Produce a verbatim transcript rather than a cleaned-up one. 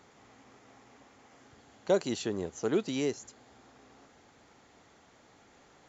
как еще нет салют есть